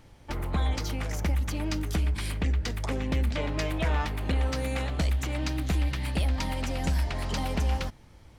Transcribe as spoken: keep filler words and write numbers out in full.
Мальчик с картинки, ты такой не для меня. Белые ботинки я надела, надела.